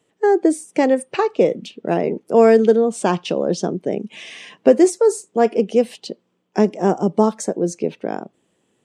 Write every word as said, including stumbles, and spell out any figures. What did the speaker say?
uh, this kind of package, right? Or a little satchel or something. But this was like a gift, a, a box that was gift wrapped.